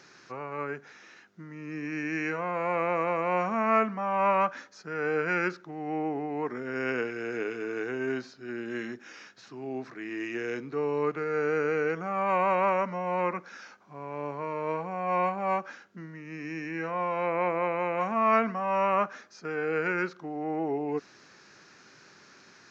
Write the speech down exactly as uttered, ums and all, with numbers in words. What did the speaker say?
Ay, mi alma se escurece, sufriendo del amor. Ah, mi alma se escurece.